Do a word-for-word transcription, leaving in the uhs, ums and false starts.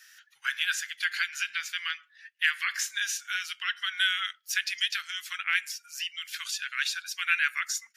Wobei, nee, das ergibt ja keinen Sinn, dass wenn man erwachsen ist, äh, sobald man eine Zentimeterhöhe von eins Komma siebenundvierzig erreicht hat, ist man dann erwachsen.